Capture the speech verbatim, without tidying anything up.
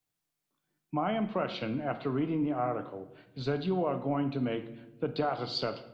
My impression after reading the article is that you are going to make the dataset